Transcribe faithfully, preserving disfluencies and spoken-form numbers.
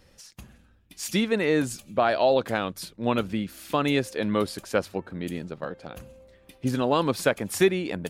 Steven is, by all accounts, one of the funniest and most successful comedians of our time. He's an alum of Second City and The